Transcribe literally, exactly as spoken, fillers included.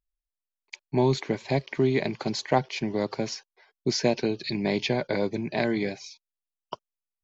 Most were factory and construction workers who settled in major urban areas.